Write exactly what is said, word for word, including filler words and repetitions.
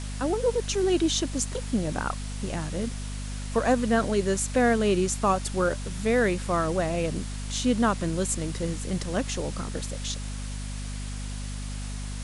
I wonder what your ladyship is thinking about," he added, for evidently this fair lady's thoughts were very far away, and she had not been listening to his intellectual conversation.